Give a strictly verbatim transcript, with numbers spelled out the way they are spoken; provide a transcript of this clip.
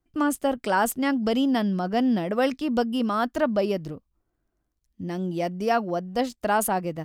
Master ಕ್ಲಾಸ್ನ್ಯಾಗ್ ಬರೀ ನನ್ ಮಗನ್ ನಡವಳ್ಕಿ ಬಗ್ಗೆ ಮಾತ್ರ ಬೈಯದ್ರು, ನಂಗ್ ಯದ್ಯಾಗ್ ಒದ್ದಷ್ಟ್ ತ್ರಾಸ್ ಆಗ್ಯಾದ.